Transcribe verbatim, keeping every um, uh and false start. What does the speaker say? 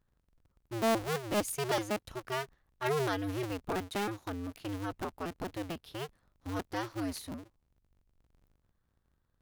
বহুত বেছি বাজেট থকা আৰু মানুহে বিপৰ্যয়ৰ সন্মুখীন হোৱা প্ৰকল্পটো দেখি হতাশ হৈছোঁ।